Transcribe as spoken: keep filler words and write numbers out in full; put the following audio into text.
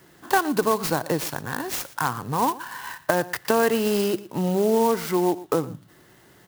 Tam dvoch za es en es, áno, ktorí môžu